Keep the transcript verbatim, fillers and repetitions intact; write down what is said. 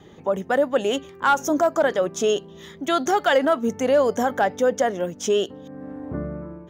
बढ़ी पारे बोली आशंका करा जाउछि। युद्धकालीन भित्तिरे उद्धार कार्य जारी रहिछि।